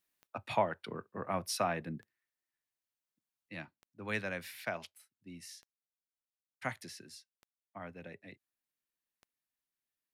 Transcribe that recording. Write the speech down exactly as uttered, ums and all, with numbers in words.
apart or, or outside. And yeah, the way that I've felt these practices are that I, I